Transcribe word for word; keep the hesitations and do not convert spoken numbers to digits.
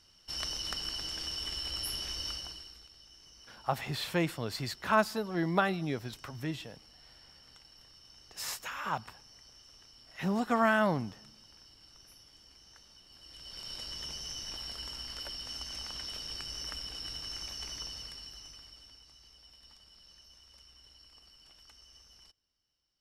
of his faithfulness. He's constantly reminding you of his provision. Stop and look around.